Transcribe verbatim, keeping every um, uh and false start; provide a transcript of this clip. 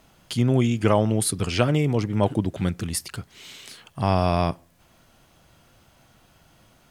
кино и игрално съдържание и може би малко документалистика. А,